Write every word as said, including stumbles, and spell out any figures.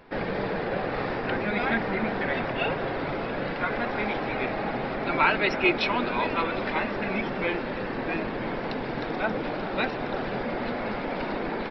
Da glaube ich ganz wenig berechnet. Ich sage ganz wenig Dinge. Normalerweise geht es schon auch, aber du kannst ja nicht, weil... weil was? Was?